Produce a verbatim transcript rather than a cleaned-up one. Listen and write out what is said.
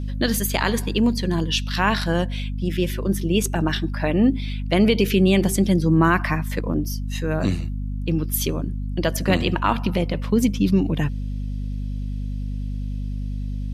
Das ist ja alles eine emotionale Sprache, die wir für uns lesbar machen können, wenn wir definieren, was sind denn so Marker für uns, für mhm. Emotionen. Und dazu gehört mhm. eben auch die Welt der positiven oder